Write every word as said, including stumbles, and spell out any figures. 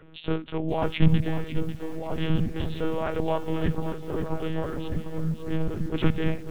So to watching watching watching so I walk away from it, which I did.